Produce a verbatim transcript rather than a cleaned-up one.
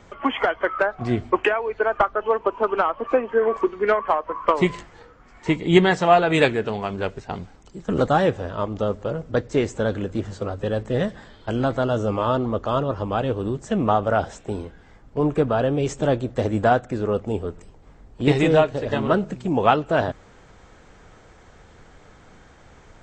कुछ कर सकता है जी, तो क्या वो इतना ताकतवर पत्थर बना सकता है जिसे वो खुद भी ना उठा सकता हो? ठीक ठीक, ये मैं सवाल अभी रख देता हूँ गामिद आपके सामने। ये तो लताइफ है, आमतौर पर बच्चे इस तरह के लतीफ़े सुनाते रहते हैं। अल्लाह ताला ज़मान, मकान और हमारे हुदूद से मावरा हस्ती हैं, उनके बारे में इस तरह की तहदीदात की जरूरत नहीं होती। ये मंत की मुगालता है।